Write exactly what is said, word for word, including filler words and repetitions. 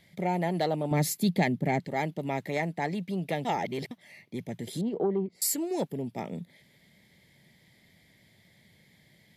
Peranan dalam memastikan peraturan pemakaian tali pinggang adil dipatuhi oleh semua penumpang.